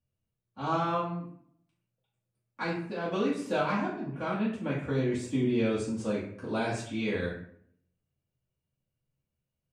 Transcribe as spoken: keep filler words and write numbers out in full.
Um, I th I believe so. I haven't gone into my creator studio since, like, last year.